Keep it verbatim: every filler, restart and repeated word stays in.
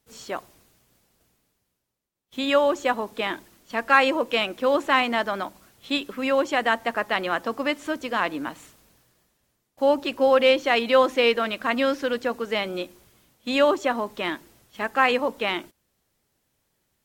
書。被用者保険、社会保険、共済などの被扶養者だった方には特別措置があります。後期高齢者医療制度に加入する直前に、被用者保険、社会保険、